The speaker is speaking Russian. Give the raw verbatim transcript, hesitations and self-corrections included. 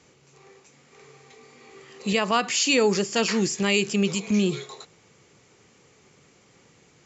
я вообще уже сажусь на этими детьми